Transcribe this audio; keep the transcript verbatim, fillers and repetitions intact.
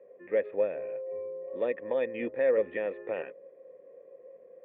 Dress wear. Like my new pair of jazz pants.